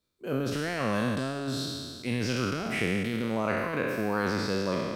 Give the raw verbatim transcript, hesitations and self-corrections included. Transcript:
Mister Allen does, in his introduction, give him a lot of credit for, as he says, like,